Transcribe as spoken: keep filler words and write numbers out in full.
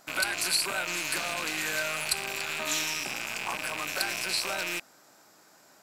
Back, just let me go, yeah. I'm coming back, just let me